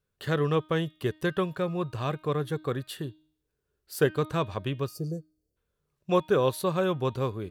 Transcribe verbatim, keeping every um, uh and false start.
ଶିକ୍ଷା ଋଣ ପାଇଁ କେତେ ଟଙ୍କା ମୁଁ ଧାର କରଜ କରିଛି, ସେ କଥା ଭାବି ବସିଲେ ମୋତେ ଅସହାୟ ବୋଧ ହୁଏ।